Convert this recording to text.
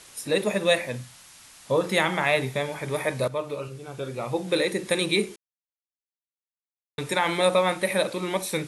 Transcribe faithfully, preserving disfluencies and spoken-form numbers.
بس لقيت واحد واحد، فقلت يا عم عادي فاهم، واحد واحد ده برضه الارجنتين هترجع. هوب لقيت التاني جه، الارجنتين عماله طبعا تحرق طول الماتش.